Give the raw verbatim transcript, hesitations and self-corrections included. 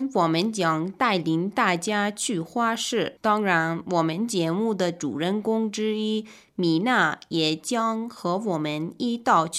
我们将带领大家去花市。当然，我们节目的主人公之一米娜也将和我们一道去